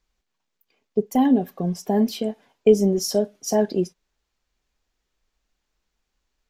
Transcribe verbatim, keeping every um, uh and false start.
The town of Constantia is in the southeast.